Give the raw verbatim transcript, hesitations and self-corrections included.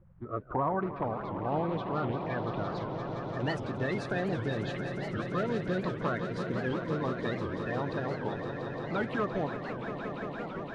of Priority Talk's longest-running advertisement, and that's Today's Family Dentistry, your friendly dental practice conveniently located in downtown Florida. Make your appointment.